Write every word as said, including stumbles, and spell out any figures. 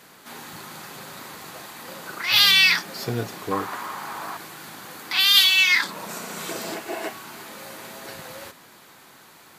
Send it to Clark.